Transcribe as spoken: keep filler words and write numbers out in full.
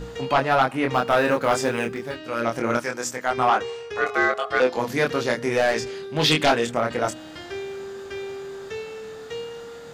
un pañal aquí en Matadero, que va a ser el epicentro de la celebración de este carnaval, de conciertos y actividades musicales para que las